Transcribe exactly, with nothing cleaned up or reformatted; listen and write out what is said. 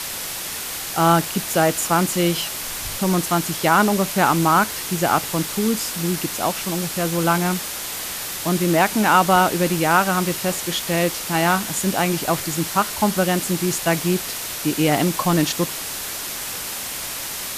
Äh, gibt seit zwanzig, fünfundzwanzig Jahren ungefähr am Markt, diese Art von Tools. Louis gibt's auch schon ungefähr so lange. Und wir merken aber, über die Jahre haben wir festgestellt, naja, es sind eigentlich auf diesen Fachkonferenzen, die es da gibt, die E R M-Con in Stuttgart,